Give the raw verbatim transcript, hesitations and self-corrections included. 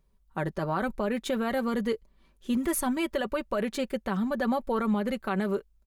அடுத்த வாரம் பரீட்சை வேற வருது, இந்த சமயத்துல போய் பரீட்சைக்கு தாமதமா போற மாதிரி கனவு.